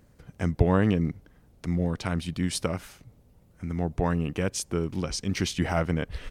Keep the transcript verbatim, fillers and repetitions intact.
and boring, and the more times you do stuff and the more boring it gets, the less interest you have in it.